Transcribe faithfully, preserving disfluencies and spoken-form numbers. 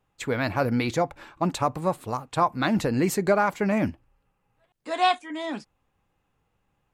Two women had a meet-up on top of a flat-top mountain. Lisa, good afternoon. Good afternoon.